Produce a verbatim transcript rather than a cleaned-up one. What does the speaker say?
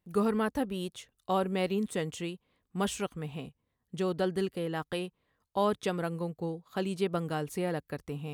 گہرماتھا بیچ اور marine sanctuary مشرق میں ہیں جو دلدل کے علاقے اور چمرنگوں کو خلیج بنگال سے الگ کرتے ہیں۔